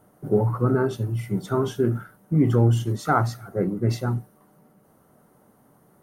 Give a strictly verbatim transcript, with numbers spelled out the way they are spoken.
国河南省许昌市禹州市下辖的一个乡。